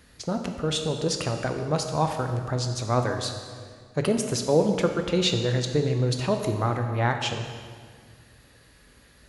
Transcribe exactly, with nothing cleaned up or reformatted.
It's not the personal discount that we must offer in the presence of others. Against this old interpretation there has been a most healthy modern reaction.